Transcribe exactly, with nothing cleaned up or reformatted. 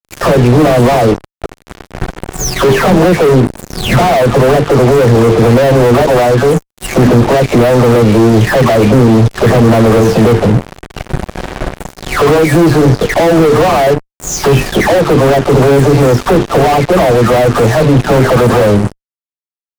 trudging my life. For some reason, dial to the left of the wheel to the manual levelizer. You can select the angle of the headlight beam depending on the road condition. The road uses all-wheel drive, which also directed the wheel gives you a switch to lock in all-wheel drive for heavy snow-covered roads.